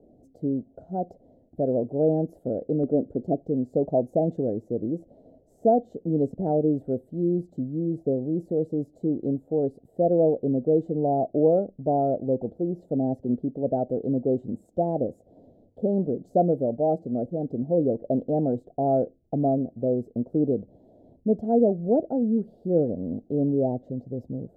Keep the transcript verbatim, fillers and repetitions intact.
to cut federal grants for immigrant-protecting so-called sanctuary cities. Such municipalities refuse to use their resources to enforce federal immigration law or bar local police from asking people about their immigration status. Cambridge, Somerville, Boston, Northampton, Holyoke, and Amherst are among those included. Natalia, what are you hearing in reaction to this move?